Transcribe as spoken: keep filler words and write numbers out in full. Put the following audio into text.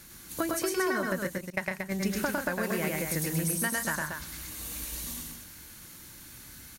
Wyt ti'n meddwl byddai wedi gallu mynd i ffwrdd â wyliau gyda ni mis nesaf?